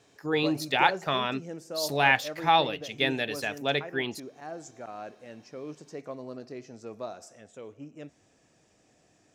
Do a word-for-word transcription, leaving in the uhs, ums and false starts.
greens dot com slash college. Again, that is Athletic Greens. To as God and chose to take on the limitations of us. And so he